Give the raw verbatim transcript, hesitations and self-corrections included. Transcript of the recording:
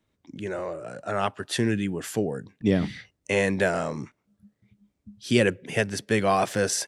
you know, an opportunity with Ford. Yeah. And um, he had a he had this big office,